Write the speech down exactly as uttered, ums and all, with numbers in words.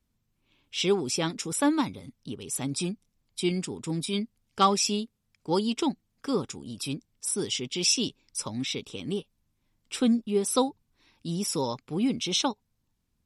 十五乡出三万人，以为三军，军主中军高希、郭一仲各主一军，四十之系从事田猎。春曰搜，以所不运之兽。